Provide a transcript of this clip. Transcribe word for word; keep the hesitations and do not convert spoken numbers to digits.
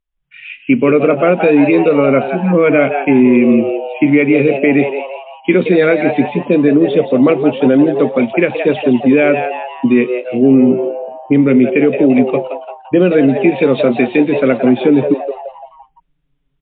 Y por otra parte, adhiriendo a lo de la señora eh, Silvia Arias de Pérez, quiero señalar que si existen denuncias por mal funcionamiento, cualquiera sea su entidad, de algún miembro del Ministerio Público, deben remitirse los antecedentes a la Comisión de Estudios